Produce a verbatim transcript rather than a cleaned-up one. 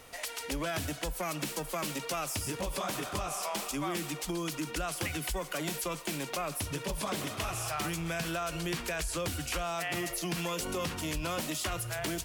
The way they perform, they perform, they pass. They perform, they pass. The way they go, they blast. What the fuck are you talking about? They perform, they pass. Bring man loud, make us up the drag. No too much talking, not the shout.